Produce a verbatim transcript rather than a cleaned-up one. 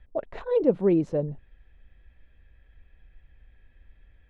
What kind of reason?